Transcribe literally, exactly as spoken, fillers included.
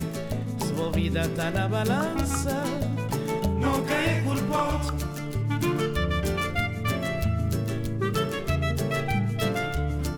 Sua vida tá na balança, nunca é culpado.